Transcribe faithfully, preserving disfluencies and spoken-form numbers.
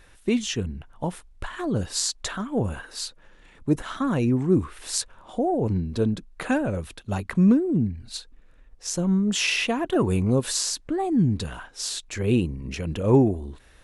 vision of palace towers, with high roofs horned and curved like moons, some shadowing of splendour strange and old,